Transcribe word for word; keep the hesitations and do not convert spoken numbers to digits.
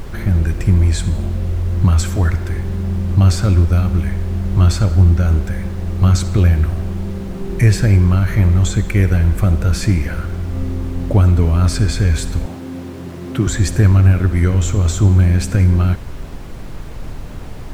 De ti mismo, más fuerte, más saludable, más abundante, más pleno. Esa imagen no se queda en fantasía. Cuando haces esto, tu sistema nervioso asume esta imagen